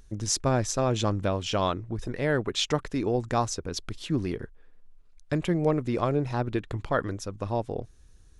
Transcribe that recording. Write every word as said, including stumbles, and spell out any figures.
The spy saw Jean Valjean with an air which struck the old gossip as peculiar, entering one of the uninhabited compartments of the hovel.